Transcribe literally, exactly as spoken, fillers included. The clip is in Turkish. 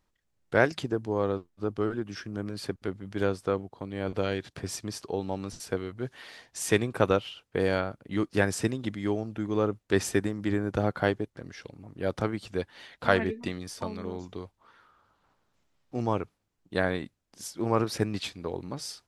Belki de bu arada böyle düşünmemin sebebi, biraz daha bu konuya dair pesimist olmamın sebebi, senin kadar veya yo- yani senin gibi yoğun duyguları beslediğim birini daha kaybetmemiş olmam. Ya tabii ki de Umarım kaybettiğim insanlar olmaz. oldu. Umarım. Yani s- umarım senin için de olmaz.